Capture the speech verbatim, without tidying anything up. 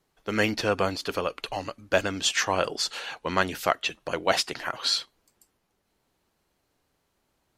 The main turbines developed on Benham's trials were manufactured by Westinghouse.